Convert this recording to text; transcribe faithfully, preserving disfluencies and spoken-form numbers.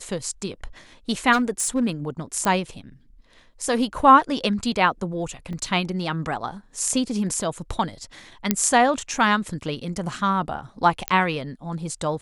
first dip, he found that swimming would not save him. So he quietly emptied out the water contained in the umbrella, seated himself upon it, and sailed triumphantly into the harbour like Arion on his dolphin.